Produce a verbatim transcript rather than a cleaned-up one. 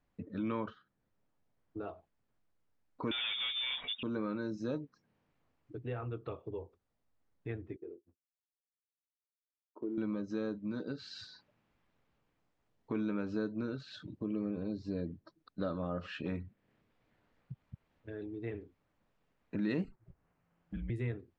النور. لا. كل كل ما الناس زاد. بتلاقيه عند بتاع الخضار. هنت كده. كل ما زاد نقص. كل ما زاد نقص وكل ما نقص زاد. لا، ما اعرفش ايه. آه، الميزان. الايه؟ الميزان.